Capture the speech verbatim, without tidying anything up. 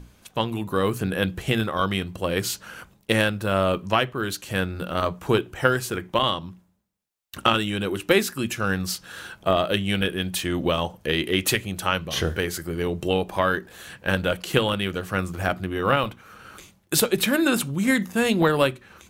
fungal growth and, and pin an army in place. And uh, Vipers can uh, put Parasitic Bomb on a unit, which basically turns uh, a unit into, well, a, a ticking time bomb. Sure. Basically, they will blow apart and uh, kill any of their friends that happen to be around. So it turned into this weird thing where, like,